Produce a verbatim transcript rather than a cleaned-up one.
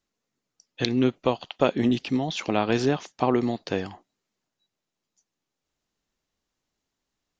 Elle ne porte pas uniquement sur la réserve parlementaire.